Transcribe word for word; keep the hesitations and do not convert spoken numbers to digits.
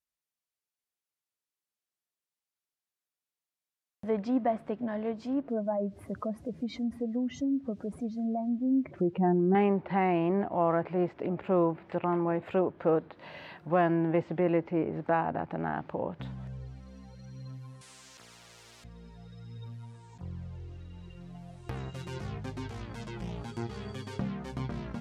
The G B A S technology provides a cost-efficient solution for precision landing. We can maintain or at least improve the runway throughput when visibility is bad at an airport.